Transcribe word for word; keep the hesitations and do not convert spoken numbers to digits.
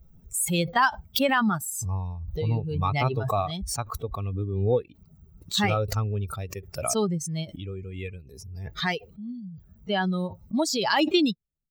セタケラマスという風になりますね。この股とか柵とかの部分を違う単語に変えていったら、はい、そうですね。いろいろ言えるんですね。はい。うん、で、あの、もし相手に